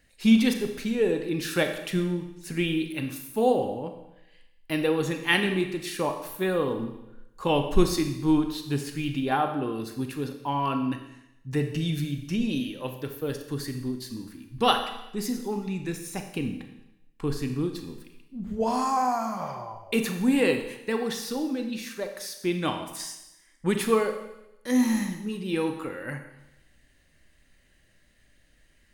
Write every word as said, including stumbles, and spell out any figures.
He just appeared in Shrek two, three, and four, and there was an animated short film called Puss in Boots, The Three Diablos, which was on the D V D of the first Puss in Boots movie. But this is only the second Puss in Boots movie. Wow! It's weird. There were so many Shrek spin-offs, which were uh, mediocre.